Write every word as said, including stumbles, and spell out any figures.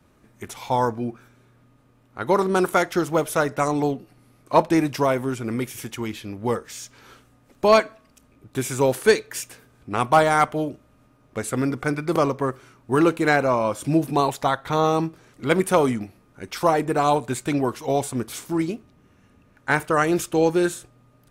It's horrible. I go to the manufacturer's website, download updated drivers, and it makes the situation worse. But this is all fixed. Not by Apple, by some independent developer. We're looking at uh, smooth mouse dot com. Let me tell you, I tried it out. This thing works awesome. It's free. After I install this,